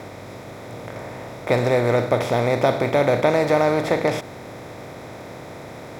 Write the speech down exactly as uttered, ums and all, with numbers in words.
કેન્દ્રીય વિરોધ પક્ષના નેતા પીટર ડટને જણાવ્યું છે કે